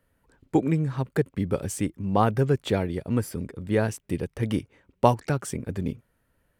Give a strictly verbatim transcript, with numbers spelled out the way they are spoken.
ꯄꯨꯛꯅꯤꯡ ꯍꯥꯞꯀꯠꯄꯤꯕ ꯑꯁꯤ ꯃꯥꯙꯕꯥꯆꯥꯔ꯭ꯌ ꯑꯃꯁꯨꯡ ꯕ꯭ꯌꯥꯁꯇꯤꯔꯊꯒꯤ ꯄꯥꯎꯇꯥꯛꯁꯤꯡ ꯑꯗꯨꯅꯤ꯫